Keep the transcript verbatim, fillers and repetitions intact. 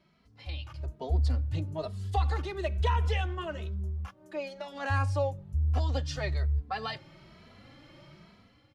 Pink. The bullets are pink, motherfucker! Give me the goddamn money! Okay, you know what, asshole? Pull the trigger. My life